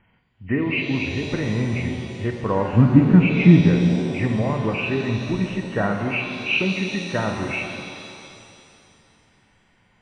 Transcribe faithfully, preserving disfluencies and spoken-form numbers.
Deus os repreende, reprova e castiga, de modo a serem purificados, santificados.